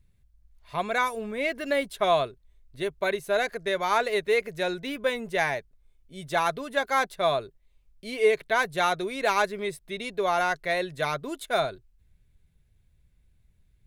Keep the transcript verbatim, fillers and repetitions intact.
हमरा उम्मेद नहि छल जे परिसरक देवाल एतेक जल्दी बनि जायत। ई जादू जकाँ छल! ई एकटा जादुई राजमिस्त्री द्वारा कयल जादू छल।